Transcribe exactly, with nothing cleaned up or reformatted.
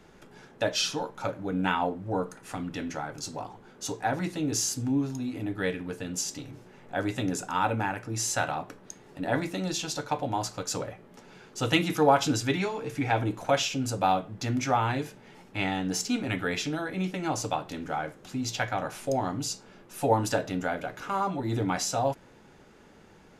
that shortcut would now work from DimDrive as well. So everything is smoothly integrated within Steam. Everything is automatically set up, and everything is just a couple mouse clicks away. So thank you for watching this video. If you have any questions about DimDrive and the Steam integration or anything else about DimDrive, please check out our forums, forums dot dim drive dot com, where either myself